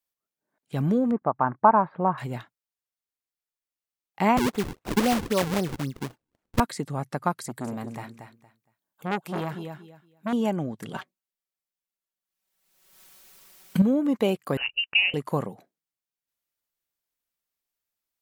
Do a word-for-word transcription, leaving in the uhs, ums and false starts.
Ja Muumipapan paras lahja. Äänitys Yleisö Helsinki kaksituhattakaksikymmentä. Lukija Miia Nuutila. Muumipeikko oli koru.